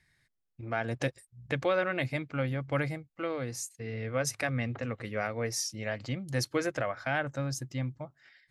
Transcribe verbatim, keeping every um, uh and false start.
Vale, te, te puedo dar un ejemplo. Yo, por ejemplo, este, básicamente lo que yo hago es ir al gym después de trabajar todo este tiempo.